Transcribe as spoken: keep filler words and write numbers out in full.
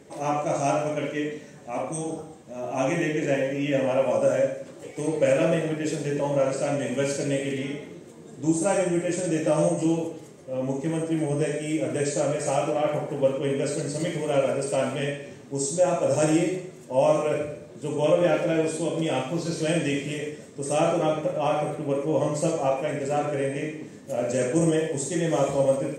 आपका हाथ पकड़ के आपको आगे लेके जाएंगे, ये हमारा वादा है। तो पहला मैं इन्विटेशन देता हूँ राजस्थान में इन्वेस्ट करने के लिए। दूसरा इन्विटेशन देता हूँ जो मुख्यमंत्री महोदय की अध्यक्षता में सात और आठ अक्टूबर को इन्वेस्टमेंट समिट हो रहा है राजस्थान में, उसमें आप पधारिए और जो गौरव यात्रा है उसको अपनी आंखों से स्वयं देखिए। तो सात और आठ अक्टूबर को हम सब आपका इंतजार करेंगे जयपुर में, उसके लिए मैं आपको आमंत्रित